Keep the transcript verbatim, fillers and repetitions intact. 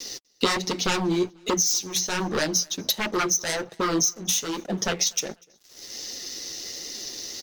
gave the candy its resemblance to tablet-style pills in shape and texture.